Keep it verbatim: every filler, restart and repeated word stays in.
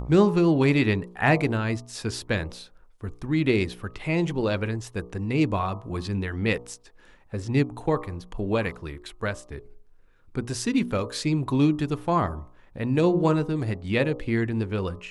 Millville waited in agonized suspense for three days for tangible evidence that the nabob was in their midst, as Nib Corkins poetically expressed it. But the city folk seemed glued to the farm, and no one of them had yet appeared in the village.